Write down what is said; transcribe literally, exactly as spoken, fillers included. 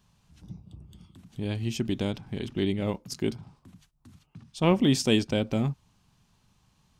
Yeah, he should be dead. Yeah, he's bleeding out. That's good. So hopefully he stays dead though.